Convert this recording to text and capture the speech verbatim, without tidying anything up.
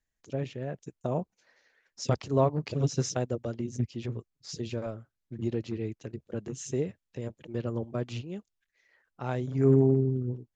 trajeto e tal. Só que logo que você sai da baliza, que já- você já vira à direita ali para descer, tem a primeira lombadinha. Aí o,